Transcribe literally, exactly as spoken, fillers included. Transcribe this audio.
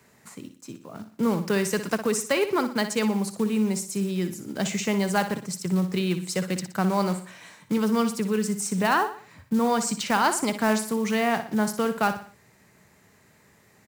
типа. Ну, то есть это такой стейтмент на тему маскулинности и ощущения запертости внутри всех этих канонов, невозможности выразить себя, но сейчас, мне кажется, уже настолько